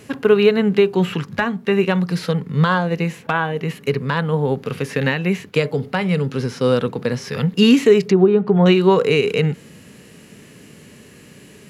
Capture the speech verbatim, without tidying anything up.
provienen de consultantes, digamos que son madres, padres, hermanos o profesionales que acompañan un proceso de recuperación y se distribuyen, como digo, eh, en